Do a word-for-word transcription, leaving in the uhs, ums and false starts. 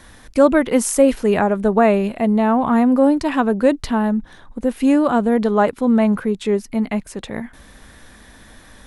Gilbert is safely out of the way, and now I am going to have a good time with a few other delightful men creatures in Exeter.